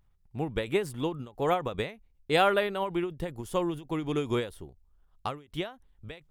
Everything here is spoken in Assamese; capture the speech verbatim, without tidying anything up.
মোৰ বেগে'জ লোড নকৰাৰ বাবে এয়াৰলাইনৰ বিৰুদ্ধে গোচৰ ৰুজু কৰিবলৈ গৈ আছোঁ আৰু এতিয়া বেগটো